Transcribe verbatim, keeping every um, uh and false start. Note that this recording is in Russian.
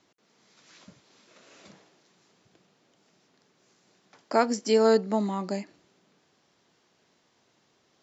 как сделают бумагой